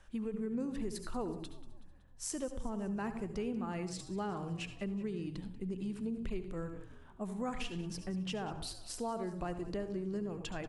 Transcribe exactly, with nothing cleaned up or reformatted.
He would remove his coat, sit upon a macadamized lounge, and read, in the evening paper, of Russians and Japs slaughtered by the deadly linotype